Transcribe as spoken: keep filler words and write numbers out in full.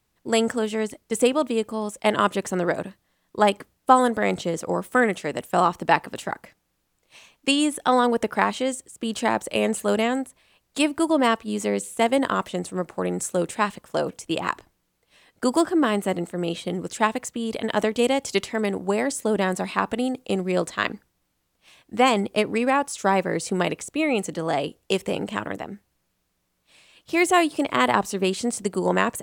lane closures, disabled vehicles, and objects on the road, like fallen branches or furniture that fell off the back of a truck. These, along with the crashes, speed traps, and slowdowns, give Google Maps users seven options for reporting slow traffic flow to the app. Google combines that information with traffic speed and other data to determine where slowdowns are happening in real time. Then it reroutes drivers who might experience a delay if they encounter them. Here's how you can add observations to the Google Maps